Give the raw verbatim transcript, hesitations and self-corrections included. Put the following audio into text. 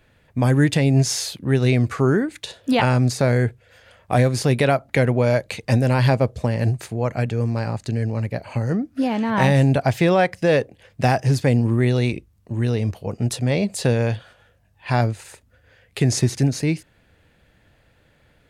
my routine's really improved. Yeah. Um, so I obviously get up, go to work, and then I have a plan for what I do in my afternoon when I get home. Yeah, nice. And I feel like that that has been really, really important to me to have consistency.